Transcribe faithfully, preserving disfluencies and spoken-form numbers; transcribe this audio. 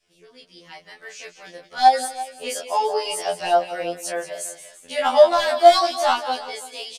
Truly Beehive membership, where the buzz is always about great service. We're doing a whole lot of goalie talk on this station.